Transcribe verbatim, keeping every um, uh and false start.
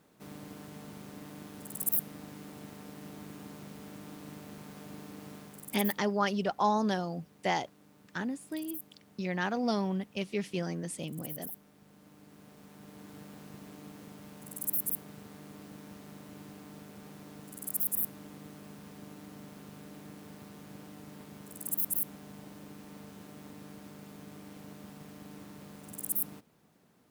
And I want you to all know that, honestly, you're not alone if you're feeling the same way that